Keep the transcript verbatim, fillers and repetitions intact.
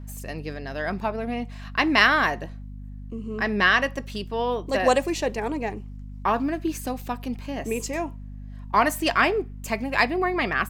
and give another unpopular opinion. I'm mad. Mm-hmm. I'm mad at the people. Like, that, what if we shut down again? I'm gonna be so fucking pissed. Me too. Honestly, I'm technically, I've been wearing my mask